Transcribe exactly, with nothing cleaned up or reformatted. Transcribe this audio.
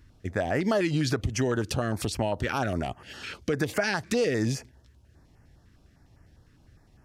like that. He might have used a pejorative term for small people. I don't know. But the fact is,